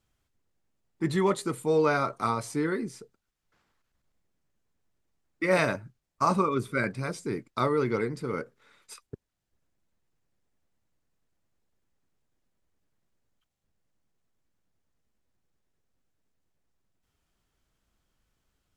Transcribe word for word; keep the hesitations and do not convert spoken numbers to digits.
Did you watch the Fallout uh, series? Yeah, I thought it was fantastic. I really got into it.